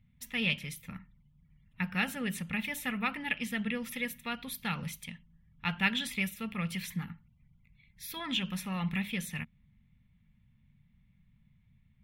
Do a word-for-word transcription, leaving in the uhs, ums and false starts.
обстоятельства. Оказывается, профессор Вагнер изобрел средства от усталости, а также средства против сна. Сон же, по словам профессора,